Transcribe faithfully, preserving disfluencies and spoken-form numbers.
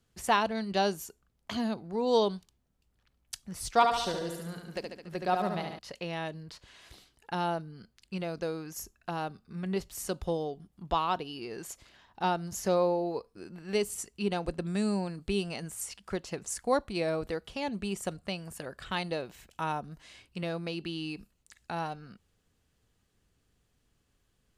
Saturn does rule the structures, the, the government, and, um, you know, those um, municipal bodies. Um, so this, you know, with the moon being in secretive Scorpio, there can be some things that are kind of, um, you know, maybe, um,